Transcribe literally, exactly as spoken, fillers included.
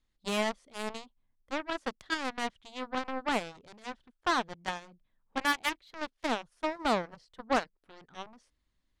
Yes, Annie, there was a time after you went away and after Father died when I actually fell so low as to work for an honest